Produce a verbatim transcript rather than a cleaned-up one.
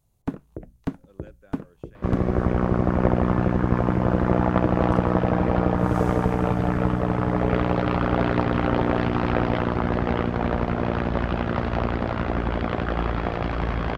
a letdown or a shame.